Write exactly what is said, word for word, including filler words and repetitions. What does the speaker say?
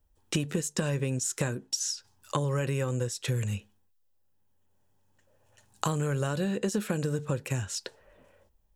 Deepest Diving Scouts already on this journey. Alnur Lada is a friend of the podcast.